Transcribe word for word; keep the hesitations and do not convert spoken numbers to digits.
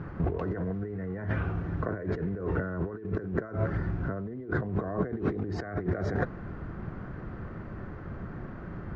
của dòng ôn vi này nhé, có thể chỉnh được uh, volume từng kênh. Uh, nếu như không có cái điều khiển từ xa thì ta sẽ